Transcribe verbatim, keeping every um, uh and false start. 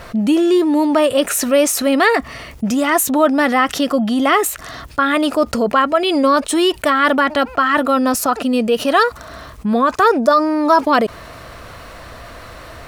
दिल्ली मुम्बई एक्सप्रेसवेमा ड्यासबोर्डमा राखिएको गिलास पानीको थोपा पनि नचुही कारबाट पार गर्न सकिने देखेर म त दङ्ग परेँ।